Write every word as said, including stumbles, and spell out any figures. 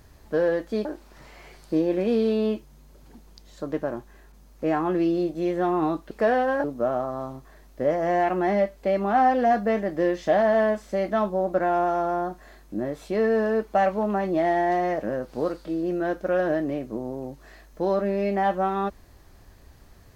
Petit, il lui sur des paroles et en lui disant tout cœur tout bas, permettez-moi la belle de chasser dans vos bras. Monsieur, par vos manières, pour qui me prenez-vous? Pour une avance